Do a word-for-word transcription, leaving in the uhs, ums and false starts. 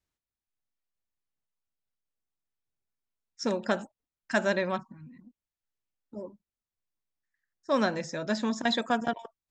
そう、かざ飾れますよね。そう。そうなんですよ。私も最初飾ろう